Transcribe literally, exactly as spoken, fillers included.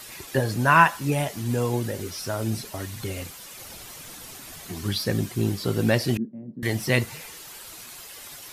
does not yet know that his sons are dead. In verse seventeen, so the messenger answered and said,